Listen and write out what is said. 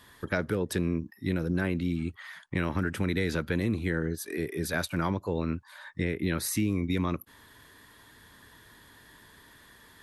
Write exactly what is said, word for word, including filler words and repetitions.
I've built in, you know, the ninety, you know, one hundred twenty days I've been in here is, is astronomical. And, you know, seeing the amount of